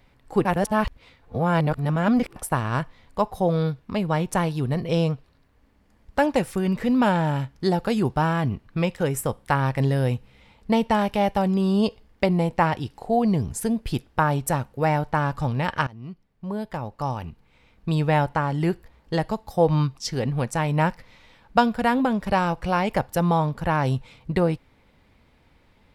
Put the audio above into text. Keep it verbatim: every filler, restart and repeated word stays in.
ขุดแล้วจ้ะว่านกน้ำนึกษาก็คงไม่ไว้ใจอยู่นั่นเองตั้งแต่ฟื้นขึ้นมาแล้วก็อยู่บ้านไม่เคยสบตากันเลยในตาแกตอนนี้เป็นในตาอีกคู่หนึ่งซึ่งผิดไปจากแววตาของน้าอั๋นเมื่อเก่าก่อนมีแววตาลึกและก็คมเฉือนหัวใจนักบางครั้งบางคราวคล้ายกับจะมองใครโดย